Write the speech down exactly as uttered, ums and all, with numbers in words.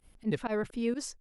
And if I refuse?